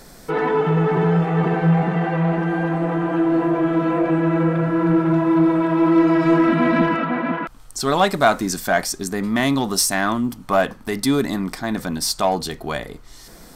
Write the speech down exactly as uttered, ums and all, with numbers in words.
So what I like about these effects is they mangle the sound, but they do it in kind of a nostalgic way.